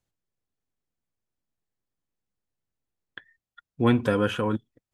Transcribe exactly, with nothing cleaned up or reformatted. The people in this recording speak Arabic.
وانت يا باشا قول.